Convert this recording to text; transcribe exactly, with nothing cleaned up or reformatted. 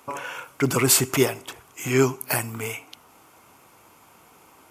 to the recipient, you and me.